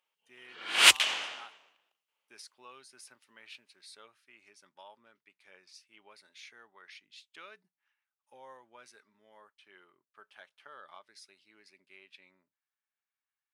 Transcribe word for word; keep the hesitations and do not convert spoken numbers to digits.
Did Thomas not disclose this information to Sophie, his involvement, because he wasn't sure where she stood? Or was it more to protect her? Obviously, he was engaging